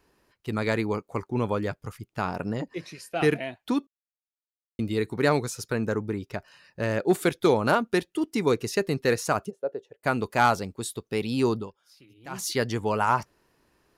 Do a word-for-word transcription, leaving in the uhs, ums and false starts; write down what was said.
che magari qualcuno voglia approfittarne. E ci sta, per eh. tutti. Quindi recuperiamo questa splendida rubrica eh, offertona per tutti voi che siete interessati e state cercando casa in questo periodo, sì. tassi agevolati,